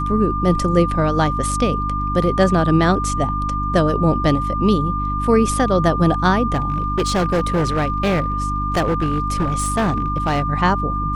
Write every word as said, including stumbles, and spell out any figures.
route meant to leave her a life estate, but it does not amount to that, though it won't benefit me, for he settled that when I die, it shall go to his right heirs. That will be to my son, if I ever have one.